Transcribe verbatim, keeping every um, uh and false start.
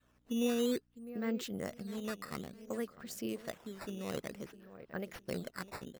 He merely mentioned it and made no comment, but Blake perceived that he was annoyed at his unexplained absence.